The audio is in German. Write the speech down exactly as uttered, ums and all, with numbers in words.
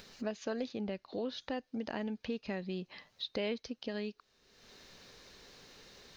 Was soll ich in der Großstadt mit einem Pkw? stellte Gregor